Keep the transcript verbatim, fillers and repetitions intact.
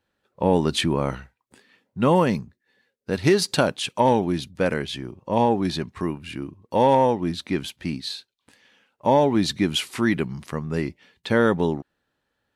all that you are, knowing that His touch always betters you, always improves you, always gives peace, always gives freedom from the terrible